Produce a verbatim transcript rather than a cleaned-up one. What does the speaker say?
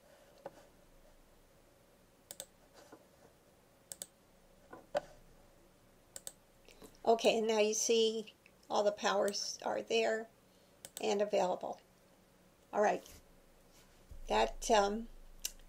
Okay, and now you see all the powers are there and available. All right, that um,